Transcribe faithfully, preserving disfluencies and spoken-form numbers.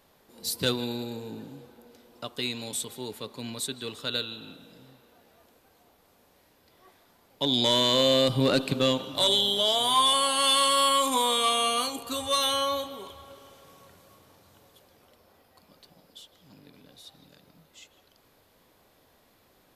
استووا أقيموا صفوفكم وسدوا الخلل. الله أكبر الله أكبر.